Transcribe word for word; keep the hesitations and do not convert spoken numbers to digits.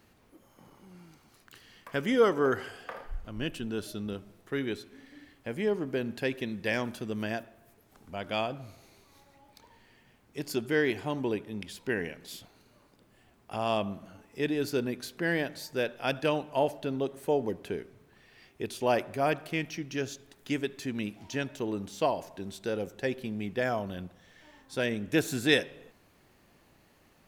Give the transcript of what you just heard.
Have you ever, I mentioned this in the previous, have you ever been taken down to the mat by God? It's a very humbling experience. Um, it is an experience that I don't often look forward to. It's like, God, can't you just give it to me gentle and soft instead of taking me down and saying, this is it.